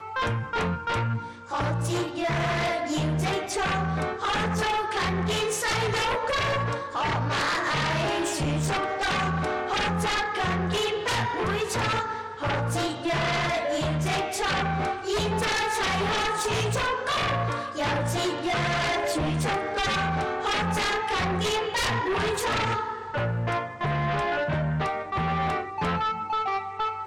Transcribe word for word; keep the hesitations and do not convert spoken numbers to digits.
學節約要積蓄，學做勤儉細佬哥，學螞蟻樹速多，學習勤儉不會錯。學節約要積蓄，現在齊學儲蓄歌，又節約儲蓄多，學習勤儉不會錯。